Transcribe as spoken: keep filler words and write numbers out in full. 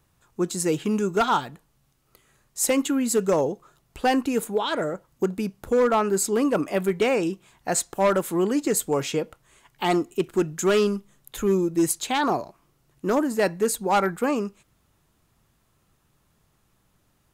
which is a Hindu god, centuries ago, plenty of water would be poured on this lingam every day as part of religious worship, and it would drain through this channel. Notice that this water drain